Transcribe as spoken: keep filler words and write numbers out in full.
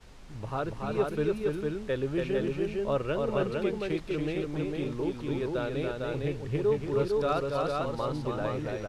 भारतीय film film television और रंगमंच के क्षेत्र में उनकी लोकप्रियता ने उन्हें ढेरों पुरस्कार का सम्मान दिलाया है।